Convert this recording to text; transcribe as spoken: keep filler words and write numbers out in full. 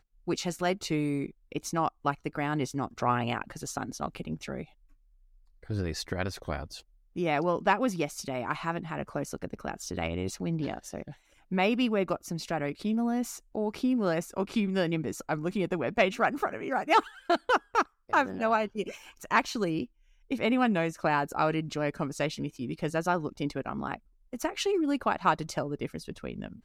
which has led to, it's not like the ground is not drying out because the sun's not getting through. Because of these stratus clouds. Yeah, well, that was yesterday. I haven't had a close look at the clouds today. It is windier, so maybe we've got some stratocumulus or cumulus or cumulonimbus. I'm looking at the webpage right in front of me right now. I have no idea. It's actually, if anyone knows clouds, I would enjoy a conversation with you, because as I looked into it, I'm like, it's actually really quite hard to tell the difference between them.